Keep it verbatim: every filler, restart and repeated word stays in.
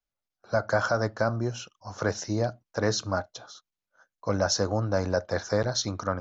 La caja de cambios ofrecía tres marchas, con la segunda y la tercera sincronizadas.